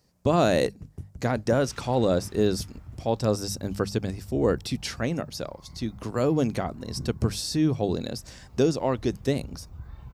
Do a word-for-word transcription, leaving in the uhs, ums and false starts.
But God does call us, is Paul tells us in First Timothy four, to train ourselves, to grow in godliness, to pursue holiness. Those are good things.